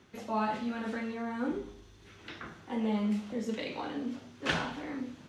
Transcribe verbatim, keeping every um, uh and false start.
spot if you want to bring your own. And then there's a big one in the bathroom.